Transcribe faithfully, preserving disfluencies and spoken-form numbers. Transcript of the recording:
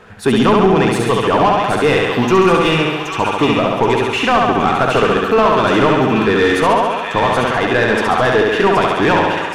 그래서 이런 부분에 있어서 명확하게 구조적인 접근과 거기에서 필요한 부분, 아까처럼 클라우드나 이런 부분들에 대해서 정확한 가이드라인을 잡아야 될 필요가 있고요.